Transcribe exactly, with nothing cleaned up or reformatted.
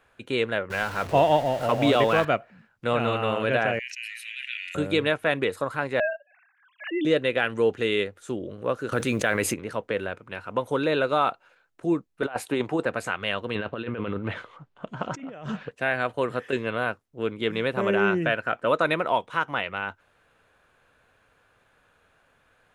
เกมอะไรแบบนี้ครับอ๋อๆๆเขาเบียวว่าแบบโนโนๆไม่ได้คือเกมนี้แฟนเบสค่อนข้างจะเลียดในการโรลเพลย์สูงว่าคือเขาจริงจังในสิ่งที่เขาเป็นอะไรแบบนี้ครับบางคนเล่นแล้วก็พูดเวลาสตรีมพูดแต่ภาษาแมวก็มีนะพอเล่นเป็นมนุษย์แมวจริงเหรอใช่ครับคนเขาตึงกันมากคุณเกมนี้ไม่ธรรมดาแฟนครับแต่ว่าตอนนี้มันออกภาคใหม่มา